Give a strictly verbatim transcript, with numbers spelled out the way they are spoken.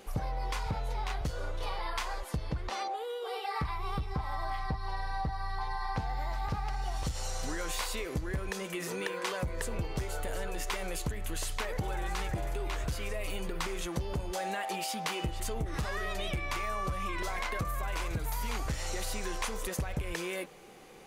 Real shit, real niggas need love too. A bitch to understand the streets, respect what a nigga do. She that individual, and when I eat, she get it too. Hold a nigga down when he locked up fighting a few. Yeah, she the truth, just like a head.